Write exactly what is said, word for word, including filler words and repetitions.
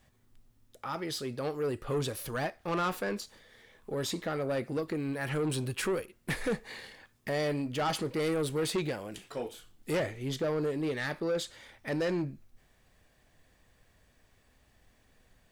obviously don't really pose a threat on offense? Or is he kind of like looking at homes in Detroit? And Josh McDaniels, where's he going? Colts. Yeah, he's going to Indianapolis. And then